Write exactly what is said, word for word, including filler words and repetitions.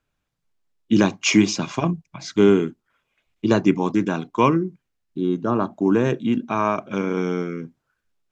Il a tué sa femme parce que il a débordé d'alcool et dans la colère, il a, euh,